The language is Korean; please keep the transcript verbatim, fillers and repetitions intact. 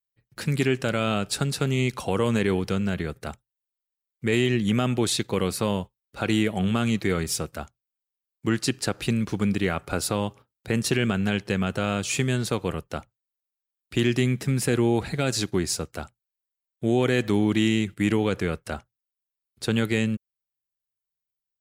큰 길을 따라 천천히 걸어 내려오던 날이었다. 매일 이만 보씩 걸어서 발이 엉망이 되어 있었다. 물집 잡힌 부분들이 아파서 벤치를 만날 때마다 쉬면서 걸었다. 빌딩 틈새로 해가 지고 있었다. 오월의 노을이 위로가 되었다. 저녁엔